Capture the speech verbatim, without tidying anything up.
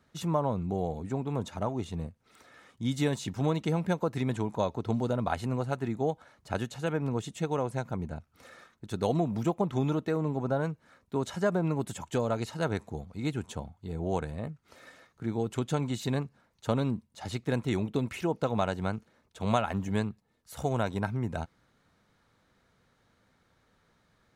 이십만 원 뭐 이 정도면 잘하고 계시네. 이지연 씨, 부모님께 형편껏 드리면 좋을 것 같고 돈보다는 맛있는 거 사드리고 자주 찾아뵙는 것이 최고라고 생각합니다. 그렇죠. 너무 무조건 돈으로 때우는 것보다는 또 찾아뵙는 것도 적절하게 찾아뵙고 이게 좋죠. 예, 오월에. 그리고 조천기 씨는 저는 자식들한테 용돈 필요 없다고 말하지만 정말 안 주면 서운하긴 합니다.